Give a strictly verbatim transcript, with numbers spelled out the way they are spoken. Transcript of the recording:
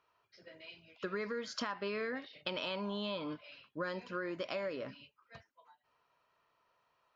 The rivers Tiber and Aniene run through the area.